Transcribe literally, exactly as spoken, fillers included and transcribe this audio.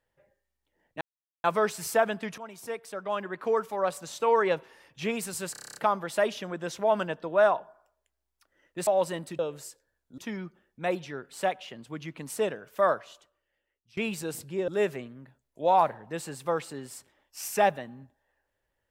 Now, now verses seven through twenty-six are going to record for us the story of Jesus' conversation with this woman at the well. This falls into two major sections. Would you consider? First, Jesus gives living water. This is verses seven